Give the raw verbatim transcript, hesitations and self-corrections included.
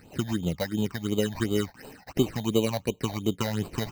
Dziwne, tak? I niekiedy wydaje mi się, że jest sztucznie budowana pod to, żeby te miejscowości